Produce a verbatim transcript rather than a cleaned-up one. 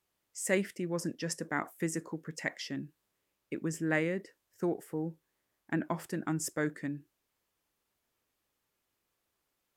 Safety wasn't just about physical protection. It was layered, thoughtful, and often unspoken.